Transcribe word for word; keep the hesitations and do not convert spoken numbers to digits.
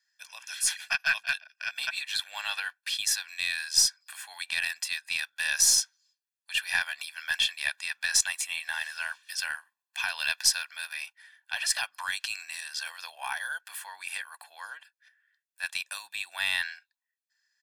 I loved it. Loved it. Maybe just one other piece of news before we get into The Abyss, which we haven't even mentioned yet. The Abyss nineteen eighty-nine is our is our pilot episode movie. I just got breaking news over the wire before we hit record that the Obi-Wan